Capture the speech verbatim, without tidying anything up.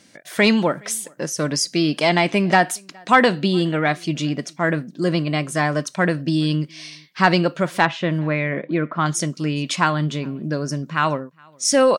frameworks, so to speak. And I think that's part of being a refugee. That's part of living in exile. That's part of being, having a profession where you're constantly challenging those in power. So